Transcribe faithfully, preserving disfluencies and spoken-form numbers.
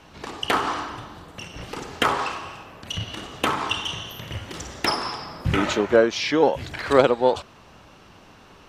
Peachel goes short. Incredible.